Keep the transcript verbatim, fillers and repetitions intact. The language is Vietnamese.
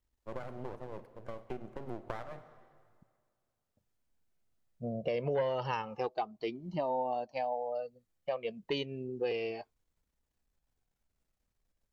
Và bạn nổ xong rồi con tao tin cái mù quáng ấy. Ừ, cái mua hàng theo cảm tính, theo theo theo niềm tin về